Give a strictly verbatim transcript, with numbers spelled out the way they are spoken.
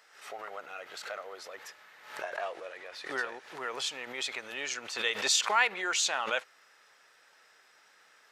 performing and whatnot. I just kind of always liked that outlet, I guess you could we were, say. We were listening to music in the newsroom today. Describe your sound. I've